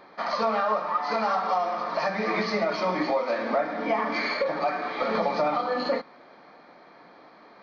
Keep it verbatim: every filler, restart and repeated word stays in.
So now, so now, um, have you you've seen our show before then, right? Yeah. Like a couple times.